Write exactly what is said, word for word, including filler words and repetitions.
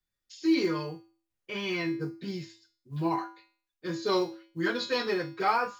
seal and the beast's mark. And so we understand that if God